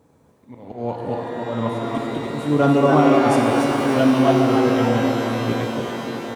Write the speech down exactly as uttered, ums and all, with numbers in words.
O, o, o a lo mejor yo estoy configurando mal, o si me estoy configurando mal,